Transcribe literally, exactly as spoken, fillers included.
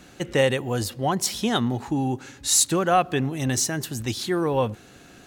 That it was once him who stood up and, in a sense, was the hero of